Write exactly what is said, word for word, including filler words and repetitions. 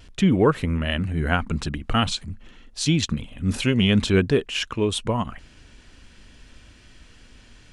Two working men, who happened to be passing, seized me and threw me into a ditch close by.